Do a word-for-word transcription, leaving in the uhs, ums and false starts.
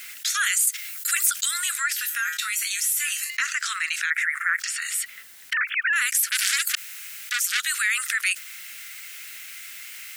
Plus, Quince only works with factories that use safe, ethical manufacturing practices. Next, Quince will be wearing for big...